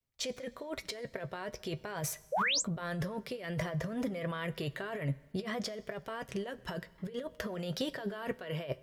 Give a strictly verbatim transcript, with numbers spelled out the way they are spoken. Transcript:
चित्रकूट जलप्रपात के पास रोक बांधों के अंधाधुंध निर्माण के कारण यह जलप्रपात लगभग विलुप्त होने की कगार पर है।